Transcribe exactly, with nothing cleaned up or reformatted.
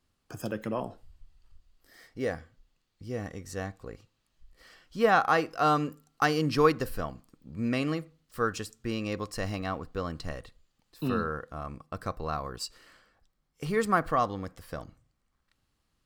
pathetic at all. Yeah, yeah, exactly. Yeah, I um I enjoyed the film mainly for just being able to hang out with Bill and Ted for mm. um, a couple hours. Here's my problem with the film.